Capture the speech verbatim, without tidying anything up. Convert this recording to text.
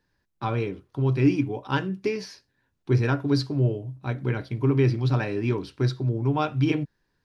A ver, como te digo, antes, pues era como es como, ah, bueno, aquí en Colombia decimos a la de Dios, pues como uno más bien